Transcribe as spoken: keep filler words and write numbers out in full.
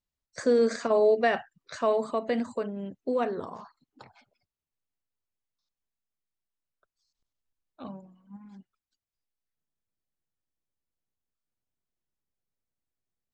คือเขาแบบเขาเขาเป็นคนอ้วนเหรออ๋อ